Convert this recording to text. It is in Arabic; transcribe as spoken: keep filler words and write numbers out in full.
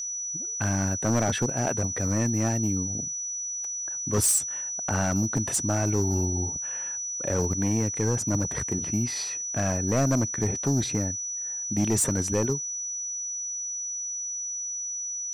آه تامر عاشور اقدم كمان يعني و... بص، آه ممكن تسمع له اغنيه كده اسمها ما تختلفيش. آه لا انا ما كرهتوش يعني، دي لسه نازله له.